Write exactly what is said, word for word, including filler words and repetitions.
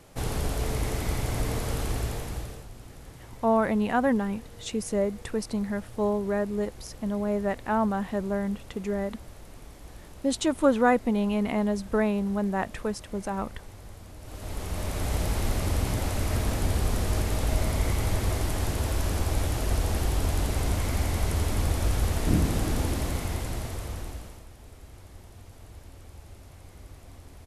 Or any other night, she said, twisting her full red lips in a way that Alma had learned to dread. Mischief was ripening in Anna's brain when that twist was out.